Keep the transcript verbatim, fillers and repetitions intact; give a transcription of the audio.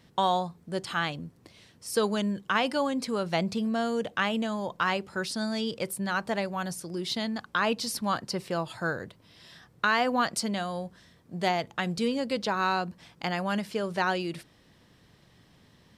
all the time. So when I go into a venting mode, I know I personally, it's not that I want a solution. I just want to feel heard. I want to know that I'm doing a good job and I want to feel valued.